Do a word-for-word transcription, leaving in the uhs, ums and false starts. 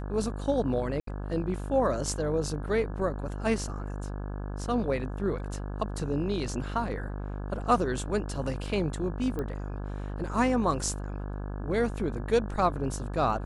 It was a cold morning, and before us there was a great brook with ice on it. Some waded through it, up to the knees and higher, but others went till they came to a beaver dam, and I amongst them, where through the good providence of God